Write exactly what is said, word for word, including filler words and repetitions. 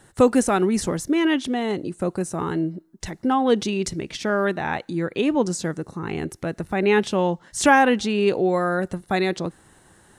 focus on resource management, you focus on technology to make sure that you're able to serve the clients, but the financial strategy or the financial